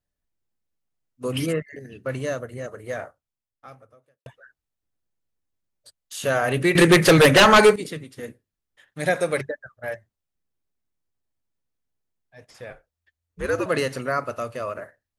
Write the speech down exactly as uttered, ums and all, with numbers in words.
बोलिए। बढ़िया बढ़िया बढ़िया। आप बताओ क्या। अच्छा, रिपीट रिपीट चल रहे हैं क्या हम आगे पीछे पीछे? मेरा तो बढ़िया चल रहा है। अच्छा। मेरा तो बढ़िया चल रहा है, आप बताओ क्या हो रहा है।